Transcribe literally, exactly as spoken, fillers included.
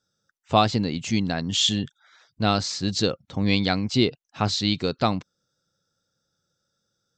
发现了一具男尸。那死者同原洋介，他是一个当